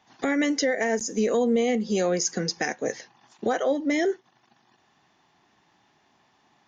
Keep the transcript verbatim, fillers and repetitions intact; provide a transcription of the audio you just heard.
Parmenter as the old man he always comes back with. What old man?